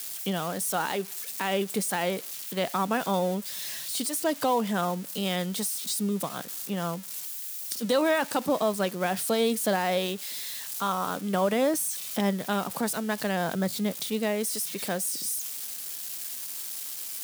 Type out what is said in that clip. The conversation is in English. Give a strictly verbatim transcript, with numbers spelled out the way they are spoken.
you know, and so I I decided that on my own to just let go of him and just, just move on, you know. There were a couple of, like, red flags that I um, noticed, and, uh, of course, I'm not going to mention it to you guys just because just